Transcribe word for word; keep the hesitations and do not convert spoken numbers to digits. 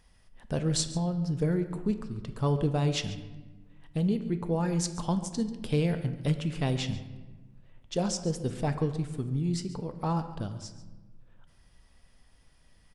that responds very quickly to cultivation, and it requires constant care and education, just as the faculty for music or art does.